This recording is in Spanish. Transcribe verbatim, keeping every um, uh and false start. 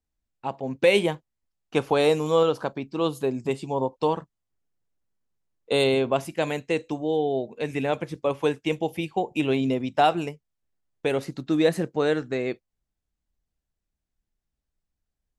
a Pompeya, que fue en uno de los capítulos del décimo Doctor. Eh, básicamente tuvo, el dilema principal fue el tiempo fijo y lo inevitable, pero si tú tuvieras el poder de